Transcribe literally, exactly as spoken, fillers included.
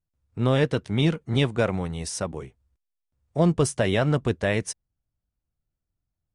Но этот мир не в гармонии с собой. Он постоянно пытается